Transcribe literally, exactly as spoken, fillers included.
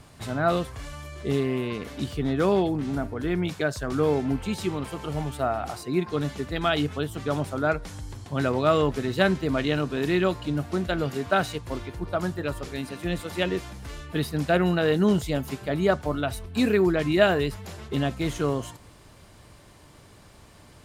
sanados, eh, y generó un, una polémica, se habló muchísimo. Nosotros vamos a, a seguir con este tema y es por eso que vamos a hablar con el abogado querellante Mariano Pedrero, quien nos cuenta los detalles, porque justamente las organizaciones sociales presentaron una denuncia en Fiscalía por las irregularidades en aquellos